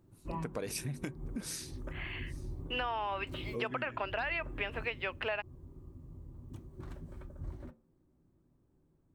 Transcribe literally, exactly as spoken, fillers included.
¿No te parece? No, yo, yo por el contrario pienso que yo claramente